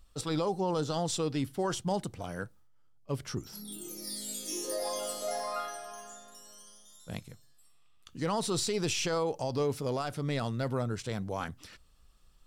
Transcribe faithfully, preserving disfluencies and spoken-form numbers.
Leslie Local is also the force multiplier of truth. Thank you. You can also see the show, although for the life of me, I'll never understand why.